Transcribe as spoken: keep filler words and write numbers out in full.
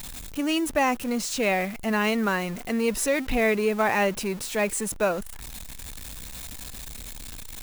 He leans back in his chair, and I in mine, and the absurd parody of our attitude strikes us both.